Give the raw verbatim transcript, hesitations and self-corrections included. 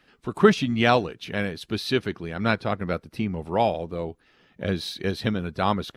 For Christian Yelich, and specifically, I'm not talking about the team overall, though, as as him and Adames